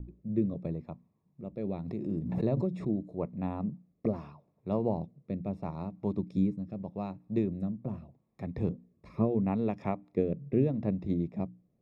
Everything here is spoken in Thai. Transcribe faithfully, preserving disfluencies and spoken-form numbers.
ดึงออกไปเลยครับแล้วไปวางที่อื่นแล้วก็ชูขวดน้ำเปล่าแล้วบอกเป็นภาษาโปรตุเกสนะครับบอกว่าดื่มน้ำเปล่ากันเถอะเท่านั้นแหละครับเกิดเรื่องทันทีครับ